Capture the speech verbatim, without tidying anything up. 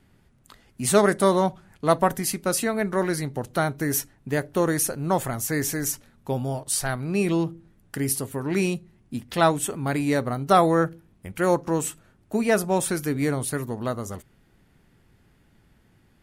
Y sobre todo, la participación en roles importantes de actores no franceses como Sam Neill, Christopher Lee y Klaus Maria Brandauer, entre otros, cuyas voces debieron ser dobladas al